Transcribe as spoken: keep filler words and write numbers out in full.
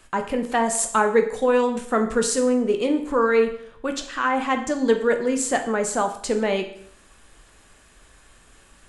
I confess I recoiled from pursuing the inquiry which I had deliberately set myself to make.